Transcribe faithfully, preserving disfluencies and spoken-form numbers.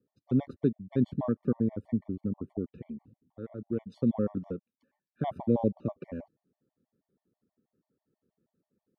the next big benchmark for me, I think, is number fourteen. I, I've read somewhere that half of all Top Cat